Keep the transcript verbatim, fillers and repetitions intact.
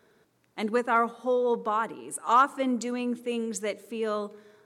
and with our whole bodies, often doing things that feel